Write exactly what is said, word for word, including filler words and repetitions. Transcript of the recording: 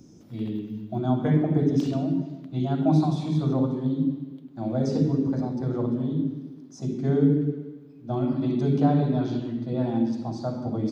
Et on est en pleine compétition, et il y a un consensus aujourd'hui, et on va essayer de vous le présenter aujourd'hui, c'est que dans les deux cas, l'énergie nucléaire est indispensable pour réussir.